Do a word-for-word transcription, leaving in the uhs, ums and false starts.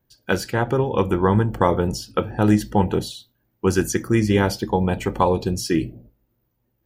As capital of the Roman province of Hellespontus was its ecclesiastical metropolitan see.